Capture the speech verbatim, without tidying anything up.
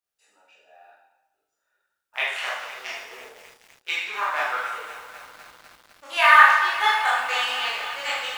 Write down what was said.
too much of that. I certainly do. If you remember, yeah, he said something and it didn't make